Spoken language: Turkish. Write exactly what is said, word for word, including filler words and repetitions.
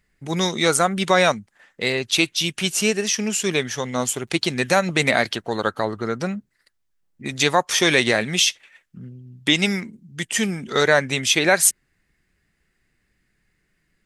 Bunu yazan bir bayan. E, ChatGPT'ye de şunu söylemiş ondan sonra. Peki neden beni erkek olarak algıladın? E, Cevap şöyle gelmiş. Benim bütün öğrendiğim şeyler